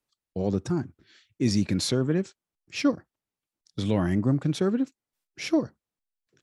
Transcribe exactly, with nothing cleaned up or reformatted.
all the time. Is he conservative? Sure. Is Laura Ingraham conservative? Sure.